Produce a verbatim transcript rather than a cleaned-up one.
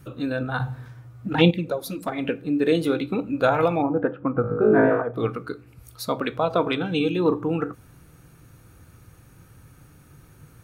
இந்த nineteen thousand five hundred இந்த range வரைக்கும் தாராளமாக வந்து டச் பண்ணுறதுக்கு நிறைய வாய்ப்புகள் இருக்குது. ஸோ அப்படி பார்த்தோம் அப்படின்னா நியர்லி ஒரு டூ ஹண்ட்ரட்